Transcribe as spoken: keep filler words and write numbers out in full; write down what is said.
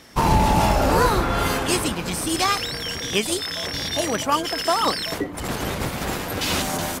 Oh, Izzy, did you see that? Izzy? Hey, what's wrong with the phone?